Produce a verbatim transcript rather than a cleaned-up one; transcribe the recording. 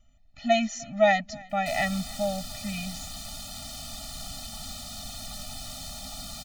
Place red by M four, please.